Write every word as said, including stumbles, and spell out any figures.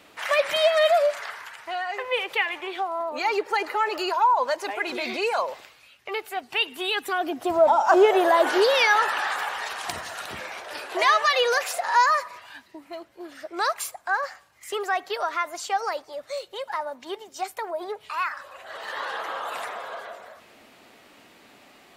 My beauty. I mean, Carnegie Hall. Yeah, you played Carnegie Hall. That's a pretty big deal. And it's a big deal talking to a uh, beauty like you. Nobody looks, uh, looks, uh, seems like you or has a show like you. You have a beauty just the way you are.